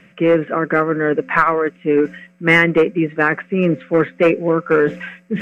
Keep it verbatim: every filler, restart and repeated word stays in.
gives our governor the power to mandate these vaccines for state workers.